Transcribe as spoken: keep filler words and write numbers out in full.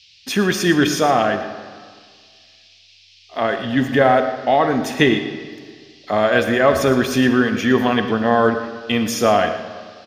Two receiver side, uh, you've got Auden Tate uh, as the outside receiver and Giovanni Bernard inside.